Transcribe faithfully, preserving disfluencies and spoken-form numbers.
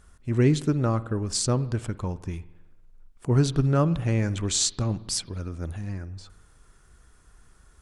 He raised the knocker with some difficulty, for his benumbed hands were stumps rather than hands.